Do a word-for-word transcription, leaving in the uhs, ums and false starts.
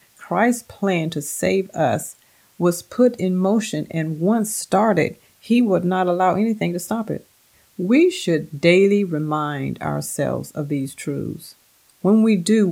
Christ's plan to save us was put in motion, and once started, he would not allow anything to stop it. We should daily remind ourselves of these truths. When we do,